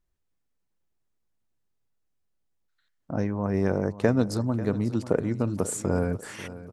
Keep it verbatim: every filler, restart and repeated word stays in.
ايوه، هي كانت زمن جميل تقريبا، بس